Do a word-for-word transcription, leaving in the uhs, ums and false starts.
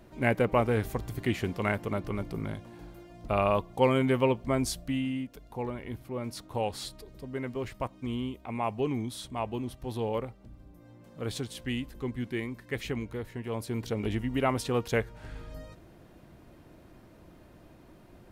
Ne, to je Planetary Fortification, to ne, to ne, to ne, to ne. Uh, colony Development Speed, Colony Influence Cost, to by nebylo špatný a má bonus, má bonus, pozor. Research Speed, Computing, ke všemu, ke všem těm třem, takže vybíráme z těchto třech.